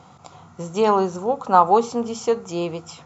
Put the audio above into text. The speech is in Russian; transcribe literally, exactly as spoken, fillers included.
сделай звук на восемьдесят девять